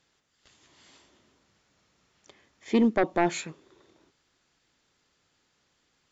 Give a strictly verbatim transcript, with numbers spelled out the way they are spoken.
фильм папаши